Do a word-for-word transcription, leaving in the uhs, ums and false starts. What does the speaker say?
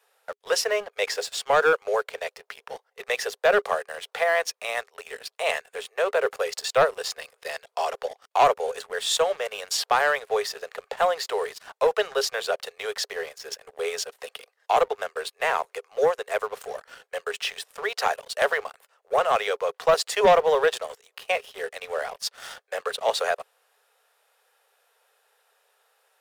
Listening makes us smarter, more connected people. It makes us better partners, parents, and leaders. And there's no better place to start listening than Audible. Audible is where so many inspiring voices and compelling stories open listeners up to new experiences and ways of thinking. Audible members now get more than ever before. Members choose three titles every month, one audiobook plus two Audible originals that you can't hear anywhere else. Members also have